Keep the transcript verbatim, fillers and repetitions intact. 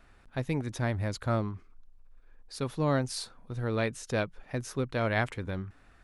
I think the time has come." So Florence, with her light step, had slipped out after them.